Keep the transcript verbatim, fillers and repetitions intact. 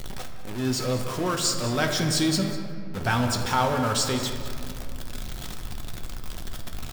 It is, of course, election season. The balance of power in our state's